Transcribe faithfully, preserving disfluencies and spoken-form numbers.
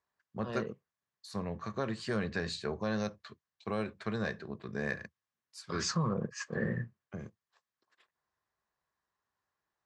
全くはい。そのかかる費用に対してお金がと取られ、取れないってことで、すあ、べて、そうなんですね。はい、